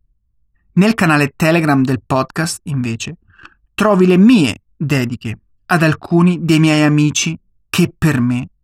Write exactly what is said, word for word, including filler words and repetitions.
Nel canale Telegram del podcast, invece, trovi le mie dediche ad alcuni dei miei amici che per me